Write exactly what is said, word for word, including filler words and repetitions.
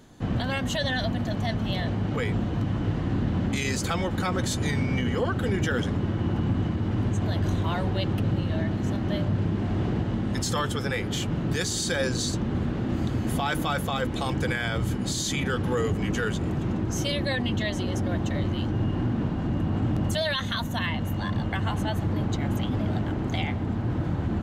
And I'm sure they're not open till ten p m Wait, is Time Warp Comics in New York or New Jersey? It's in like Harwick, New York or something. It starts with an H. This says five five five Pompton Avenue, Cedar Grove, New Jersey. Cedar Grove, New Jersey is North Jersey. It's where the Real Housewives live. Real Housewives of New Jersey, and they live up there.